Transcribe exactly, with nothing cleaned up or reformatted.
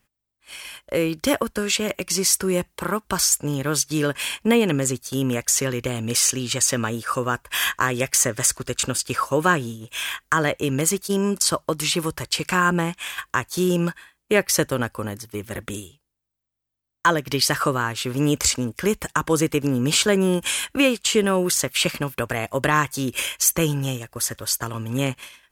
Jde o to, že existuje propastný rozdíl nejen mezi tím, jak si lidé myslí, že se mají chovat a jak se ve skutečnosti chovají, ale i mezi tím, co od života čekáme a tím, jak se to nakonec vyvrbí. Ale když zachováš vnitřní klid a pozitivní myšlení, většinou se všechno v dobré obrátí, stejně jako se to stalo mně,